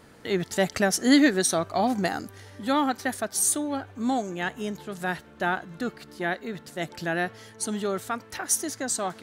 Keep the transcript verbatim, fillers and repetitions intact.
utvecklas i huvudsak av män. Jag har träffat så många introverta, duktiga utvecklare som gör fantastiska saker.